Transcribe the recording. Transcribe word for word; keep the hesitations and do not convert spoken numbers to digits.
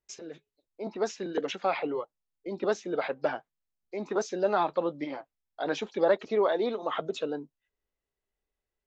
بس اللي انت بس اللي بشوفها حلوه، انت بس اللي بحبها، انت بس اللي انا هرتبط بيها. انا شفت بنات كتير وقليل وما حبيتش الا انت.